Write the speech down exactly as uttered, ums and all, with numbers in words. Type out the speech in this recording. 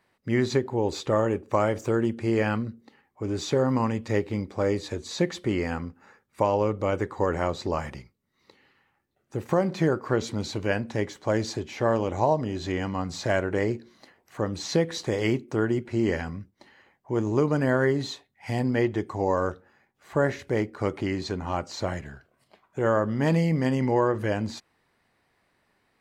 Music will start at five thirty p m with the ceremony taking place at six p m, followed by the courthouse lighting. The Frontier Christmas event takes place at Charlotte Hall Museum on Saturday from six to eight thirty p m with luminaries, handmade decor, fresh-baked cookies, and hot cider. There are many, many more events